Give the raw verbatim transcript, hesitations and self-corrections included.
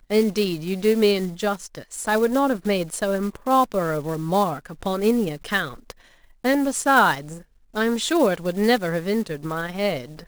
Indeed, you do me injustice. I would not have made so improper a remark upon any account, and besides, I am sure it would never have entered my head.